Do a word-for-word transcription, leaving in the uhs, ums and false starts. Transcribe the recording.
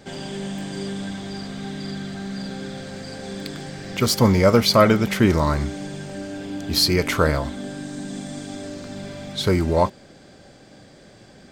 Just on the other side of the tree line, you see a trail. So you walk